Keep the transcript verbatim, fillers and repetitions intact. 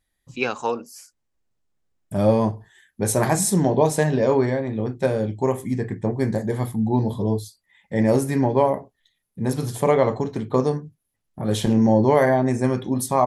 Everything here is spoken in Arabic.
فيها خالص. اه، بس انا حاسس الموضوع سهل قوي، يعني لو انت الكرة في ايدك انت ممكن تحدفها في الجون وخلاص. يعني قصدي الموضوع، الناس بتتفرج على كرة القدم علشان الموضوع يعني زي ما تقول صعب